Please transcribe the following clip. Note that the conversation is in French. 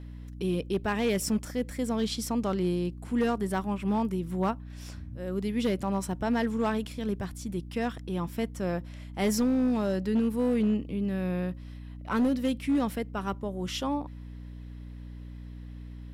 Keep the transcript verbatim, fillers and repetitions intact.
Et, et pareil, elles sont très très enrichissantes dans les couleurs, des arrangements, des voix. Euh, au début, j'avais tendance à pas mal vouloir écrire les parties des chœurs, et en fait, euh, elles ont euh, de nouveau une, une, euh, un autre vécu en fait par rapport au chant.